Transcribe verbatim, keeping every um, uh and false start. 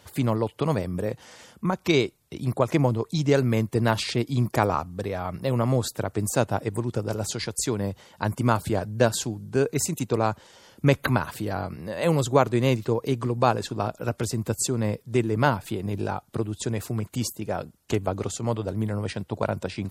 fino all'otto novembre, ma che in qualche modo idealmente nasce in Calabria. È una mostra pensata e voluta dall'associazione antimafia Da Sud e si intitola McMafia. È uno sguardo inedito e globale sulla rappresentazione delle mafie nella produzione fumettistica che va grossomodo dal millenovecentoquarantacinque